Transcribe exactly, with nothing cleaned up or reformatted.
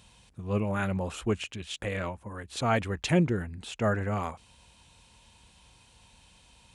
The little animal switched its tail, for its sides were tender, and started off.